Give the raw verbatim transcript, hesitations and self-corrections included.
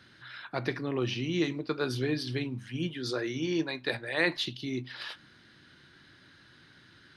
a tecnologia, e muitas das vezes vem vídeos aí na internet que